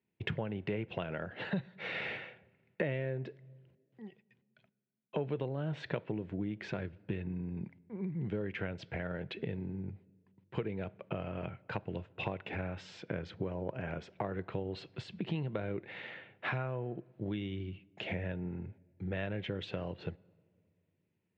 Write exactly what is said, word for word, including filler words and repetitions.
twenty day planner. And over the last couple of weeks, I've been very transparent in putting up a couple of podcasts as well as articles speaking about how we can manage ourselves and